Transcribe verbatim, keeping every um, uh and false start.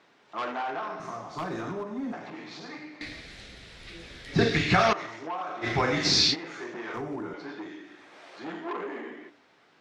Wala lang. Ça, ils en ont rien à cuisiner. Tu sais, puis quand je vois les politiciens fédéraux, là, tu sais, des, des oui,